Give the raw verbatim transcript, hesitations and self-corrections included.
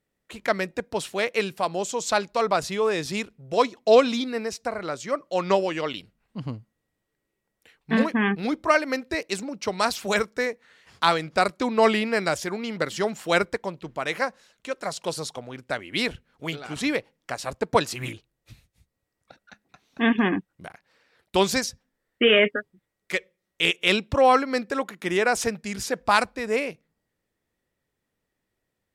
lógicamente pues fue el famoso salto al vacío de decir, ¿voy all in en esta relación o no voy all in? Uh-huh. Muy, uh-huh. muy probablemente es mucho más fuerte aventarte un all-in en hacer una inversión fuerte con tu pareja que otras cosas como irte a vivir o inclusive claro. casarte por el civil. Uh-huh. Entonces, sí, eso. Que, eh, él probablemente lo que quería era sentirse parte de.